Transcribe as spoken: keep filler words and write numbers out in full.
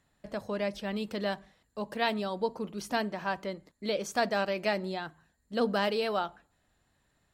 خۆراکیانی کە لە ئۆکرانیا و بۆ کوردستان دەهاتن لە ئێستادا ڕێگانیە لەو بارەیەوە